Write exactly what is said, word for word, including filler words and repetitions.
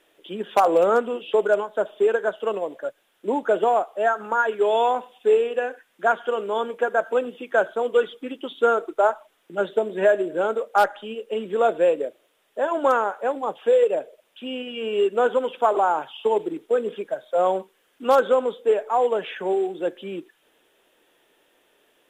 aqui falando sobre a nossa feira gastronômica. Lucas, ó, é a maior feira gastronômica da panificação do Espírito Santo, tá? Nós estamos realizando aqui em Vila Velha. É uma, é uma feira que nós vamos falar sobre panificação, nós vamos ter aulas shows aqui